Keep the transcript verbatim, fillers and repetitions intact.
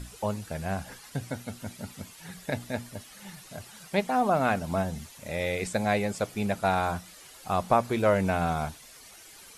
on ka na. May tama nga naman. Eh, isa nga yan sa pinaka uh, popular na